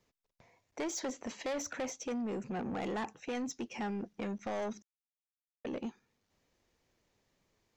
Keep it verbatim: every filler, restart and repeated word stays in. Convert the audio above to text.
This was the first Christian movement where Latvians became involved.